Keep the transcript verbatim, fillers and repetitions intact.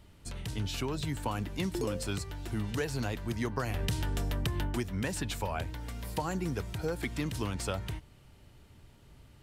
ensures you find influencers who resonate with your brand. With Messagefy, finding the perfect influencer